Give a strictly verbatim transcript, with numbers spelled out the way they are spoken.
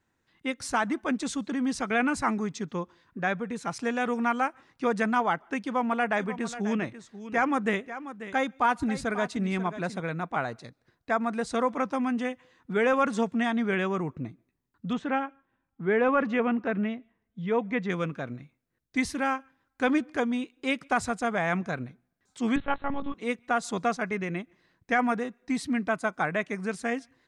एक साधी पंचसूत्री मी सगळ्यांना सांगू इच्छितो, डायबिटीस असलेल्या रुग्णाला किंवा ज्यांना वाटतं की बा मला डायबिटीस होऊ नये, त्यामध्ये काही पाच निसर्गाचे नियम आपल्या सगळ्यांना पाळायचे आहेत. त्यामधले सर्वप्रथम म्हणजे वेळेवर झोपणे आणि वेळेवर उठणे. दुसरा, वेळेवर जेवण करणे, योग्य जेवण करणे. तिसरा, कमीत कमी एक तासाचा व्यायाम करणे. चोवीस तासामधून एक तास स्वतःसाठी देणे, त्यामध्ये तीस मिनिटाचा कार्डियाक एक्सरसाइज